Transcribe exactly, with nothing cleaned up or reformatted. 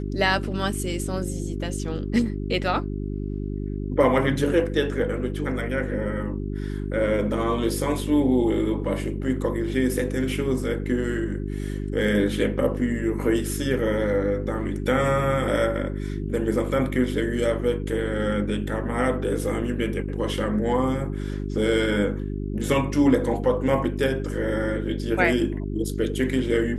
Là, pour moi, c'est sans hésitation. Et toi? Bah, moi, je dirais peut-être un retour en arrière euh, euh, dans le sens où euh, bah, je peux corriger certaines choses que euh, j'ai pas pu réussir euh, dans le temps, euh, des mésententes que j'ai eues avec euh, des camarades, des amis, bien des proches à moi. C'est- disons tous les comportements peut-être, euh, je Ouais. dirais, respectueux que j'ai eu